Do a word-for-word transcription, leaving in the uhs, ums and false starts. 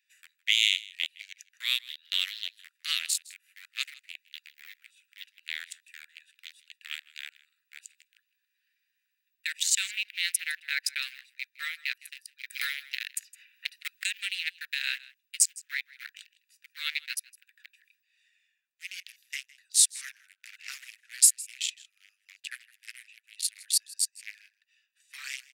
being a huge problem, not only for us, but for other people in the world, because global air security is closely tied to that in the rest of the world. There are so many demands on our tax dollars. We've grown deficits, we've grown debts, and to put good money after bad isn't the right direction. It's the wrong investments for the country. We need to think smarter about how we address the issues of alternative energy resources and find